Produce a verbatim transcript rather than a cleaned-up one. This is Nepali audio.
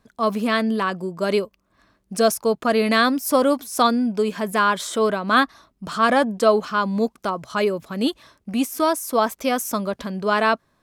अभियान लागु गऱ्यो, जसको परिणामस्वरूप सन् दुई हजार सोह्रमा भारत जौहामुक्त भयो भनी विश्व स्वास्थ्य सङ्गठनद्वारा